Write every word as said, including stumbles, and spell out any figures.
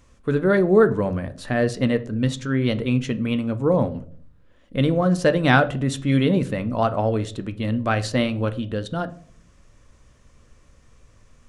For the very word romance has in it the mystery and ancient meaning of Rome. Anyone setting out to dispute anything ought always to begin by saying what he does not